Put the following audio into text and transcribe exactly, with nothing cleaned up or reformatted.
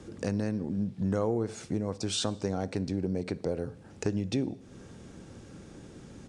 and then know if, you know, if there's something I can do to make it better, then you do.